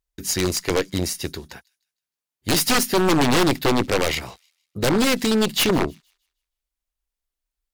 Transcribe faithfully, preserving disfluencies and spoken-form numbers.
медицинского института. Естественно, меня никто не провожал. Да мне это и ни к чему.